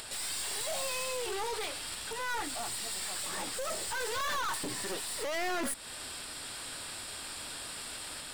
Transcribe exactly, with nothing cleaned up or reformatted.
Hey, hold it. Come on. Oh, oh, no. Ew.